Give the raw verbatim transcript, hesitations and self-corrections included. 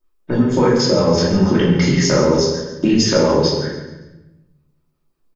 Lymphoid cells, including T cells, B cells,